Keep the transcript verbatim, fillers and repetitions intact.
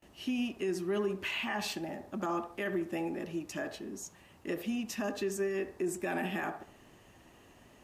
He is really passionate about everything that he touches. If he touches it, it's gonna happen.